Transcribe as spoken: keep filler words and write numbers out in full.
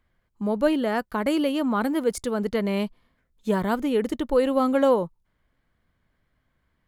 மொபைல கடையிலேயே மறந்து வச்சுட்டு வந்துட்டனே, யாராவது எடுத்துட்டு போயிருவாங்களோ?